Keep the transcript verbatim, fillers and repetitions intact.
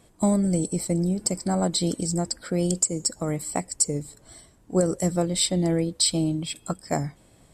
Only if a new technology is not created or effective will evolutionary change occur.